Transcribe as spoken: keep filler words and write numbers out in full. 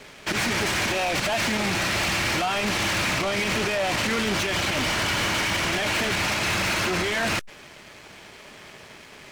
This is the, the vacuum line going into the fuel injection, connected to here.